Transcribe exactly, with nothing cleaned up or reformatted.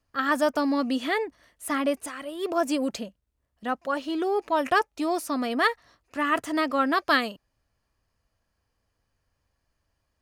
आज त म बिहान साढे चारै बजी उठेँ र पहिलोपल्ट त्यो समयमा प्रार्थना गर्न पाएँ।